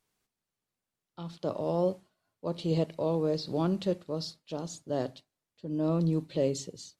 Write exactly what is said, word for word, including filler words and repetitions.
After all, what he had always wanted was just that, to know new places.